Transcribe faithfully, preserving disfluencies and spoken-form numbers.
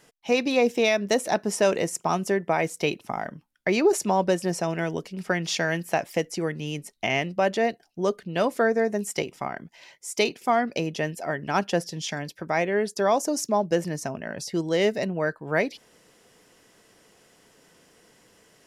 Hey B A fam, this episode is sponsored by State Farm. Are you a small business owner looking for insurance that fits your needs and budget? Look no further than State Farm. State Farm agents are not just insurance providers, they're also small business owners who live and work right here.